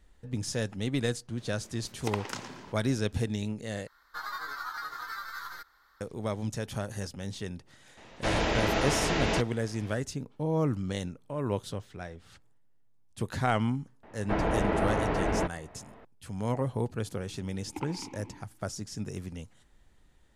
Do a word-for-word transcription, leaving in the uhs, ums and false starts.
That being said, maybe let's do justice to what is happening. Uh, Ubaba Mthethwa has mentioned. Uh, as Singing is inviting all men, all walks of life, to come and enjoy a dance night tomorrow. Hope Restoration Ministries at half past six in the evening.